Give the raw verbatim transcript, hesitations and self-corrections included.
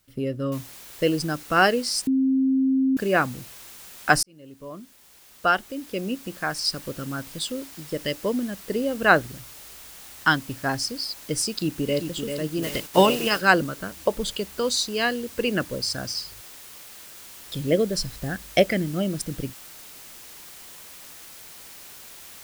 εδώ. Θέλεις να πάρεις κρυά μου. Ας είναι λοιπόν, πάρ' την και μην τη χάσεις από τα μάτια σου για τα επόμενα τρία βράδια. Αν τη χάσεις, εσύ και οι υπηρέτες σου θα γίνετε όλοι αγάλματα, όπως και τόσοι άλλοι πριν από εσάς. Και λέγοντας αυτά, έκανε νόημα στην πριγκίπισσα